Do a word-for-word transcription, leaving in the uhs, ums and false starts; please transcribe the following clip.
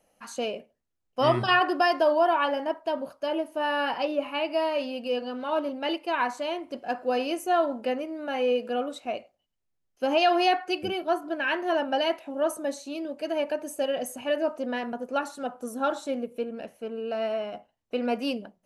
أحشاء. فهم امم. قعدوا بقى يدوروا على نبتة مختلفة، أي حاجة يجي- يجمعوا للملكة عشان تبقى كويسة والجنين ما يجرالوش حاجة. فهي وهي بتجري غصب عنها لما لقت حراس ماشيين وكده، هي كانت السر- الساحرة دي ما بت- ما ما تطلعش، ما بتظهرش اللي في الم... في ال... في المدينة.